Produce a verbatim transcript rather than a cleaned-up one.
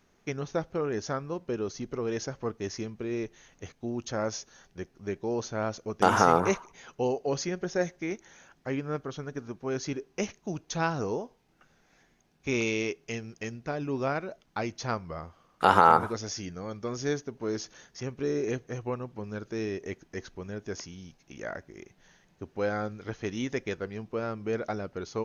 que no estás progresando, pero sí progresas porque siempre escuchas de, de cosas o te dicen, es, Ajá. o, o siempre sabes que hay una persona que te puede decir, he escuchado que en, en tal lugar hay chamba. Una Ajá. cosa así, ¿no? Entonces, te- pues siempre es, es bueno ponerte, ex- exponerte así y ya que, que puedan referirte, que también puedan ver a la persona